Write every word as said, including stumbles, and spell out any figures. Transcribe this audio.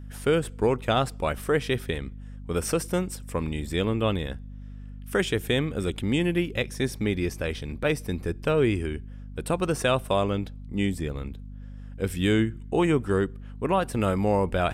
First broadcast by Fresh F M, with assistance from New Zealand On Air. Fresh F M is a community access media station based in Te Tauihu, the top of the South Island, New Zealand. If you or your group would like to know more about